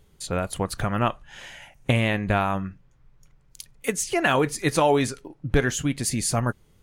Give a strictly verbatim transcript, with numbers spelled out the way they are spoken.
So that's what's coming up. And um, it's, you know, it's it's always bittersweet to see summer